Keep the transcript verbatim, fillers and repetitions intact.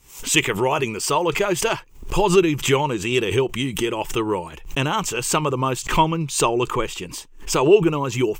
Sick of riding the solar coaster? Positive John is here to help you get off the ride and answer some of the most common solar questions. So organise your